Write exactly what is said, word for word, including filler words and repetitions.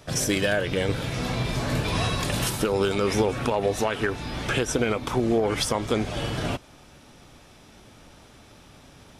See that again. Filled in those little bubbles like you're pissing in a pool or something.